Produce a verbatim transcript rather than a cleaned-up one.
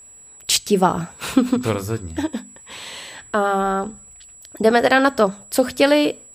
čtivá. To rozhodně. A jdeme teda na to, co chtěli